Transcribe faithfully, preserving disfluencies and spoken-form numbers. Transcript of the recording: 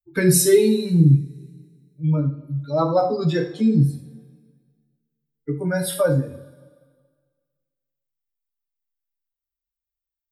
pensei em uma, lá, lá pelo dia quinze, eu começo a fazer.